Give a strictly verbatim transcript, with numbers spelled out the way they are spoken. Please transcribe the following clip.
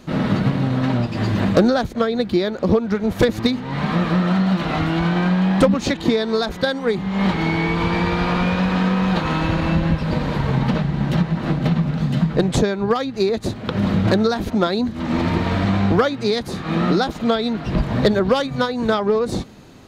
And left nine again, one hundred and fifty. Double chicane, left entry. And turn right eight and left nine. Right eight, left nine, into right nine narrows.